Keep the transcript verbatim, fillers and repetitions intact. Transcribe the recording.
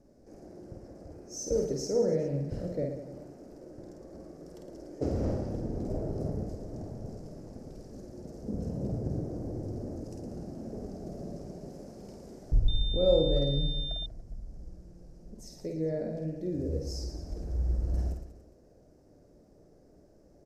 So disorienting. Okay. Well then, let's figure out how to do this.